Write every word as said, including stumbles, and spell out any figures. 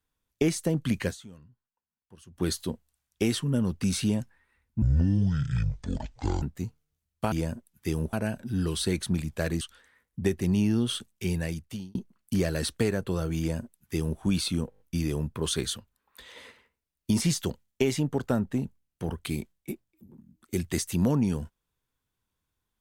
Esta implicación, por supuesto, es una noticia muy importante para de un, para los exmilitares detenidos en Haití y a la espera todavía de un juicio y de un proceso. Insisto, es importante porque el testimonio